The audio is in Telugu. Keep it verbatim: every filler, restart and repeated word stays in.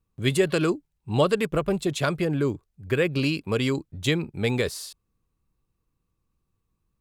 విజేతలు, మొదటి ప్రపంచ ఛాంపియన్లు గ్రెగ్ లీ మరియు జిమ్ మెంగెస్.